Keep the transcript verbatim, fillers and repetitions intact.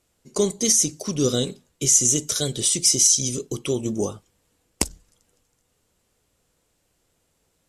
Compter ses coups de reins et ses étreintes successives autour du bois.